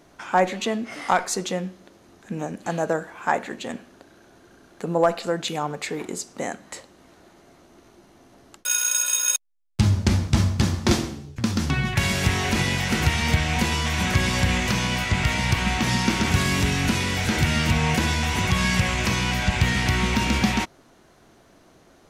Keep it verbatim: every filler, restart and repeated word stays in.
hydrogen, oxygen, and then another hydrogen. The molecular geometry is bent.